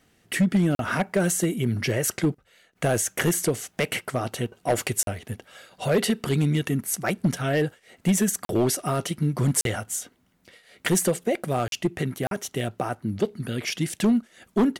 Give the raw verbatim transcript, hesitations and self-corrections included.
Tübinger Hackgasse im Jazzclub das Christoph Beck Quartett aufgezeichnet. Heute bringen wir den zweiten Teil dieses großartigen Konzerts. Christoph Beck war Stipendiat der Baden-Württemberg Stiftung und